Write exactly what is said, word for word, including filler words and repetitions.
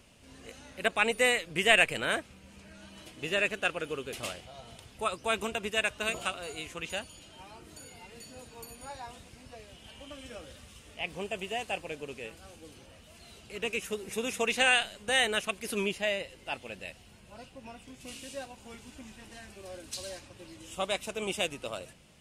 এটা পানিতে ভিজায় রাখে না, ভিজায় রাখে তারপরে গরুকে খাওয়ায়। কয়েক ঘন্টা ভিজায় রাখতে হয় এই সরিষা? এক ঘন্টা ভিজায় তারপরে গরুকে। এটা কি শুধু সরিষা দেয় না সবকিছু মিশায় তারপরে দেয়? সব একসাথে মিশায় দিতে হয়।